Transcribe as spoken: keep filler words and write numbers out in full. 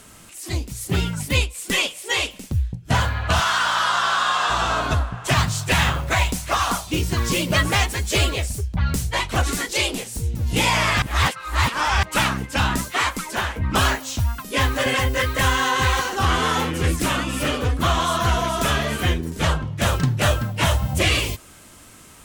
Sneak, sneak, sneak, sneak, sneak. The bomb. Touchdown, great call. He's a genius. That man's a genius. That coach is a genius. Yeah. Time, time, half time, march. Yeah, da da da da. Bomb is coming. Go, go, go, go, team.